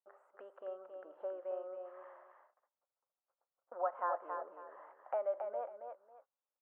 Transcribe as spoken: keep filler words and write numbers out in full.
speaking, behaving, what have you, and admit